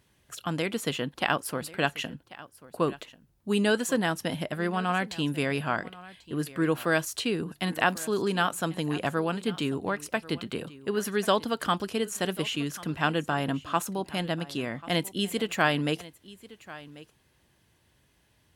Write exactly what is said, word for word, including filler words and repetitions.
on their decision to outsource production. Quote, "We know this announcement hit everyone on our team very hard. It was brutal for us too, and it's absolutely not something we ever wanted to do or expected to do. It was a result of a complicated set of issues compounded by an impossible pandemic year, and it's easy to try and make